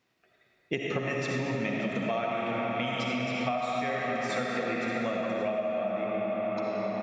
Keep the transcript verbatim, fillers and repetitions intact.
It permits movement of the body, maintains posture, and circulates blood throughout the body.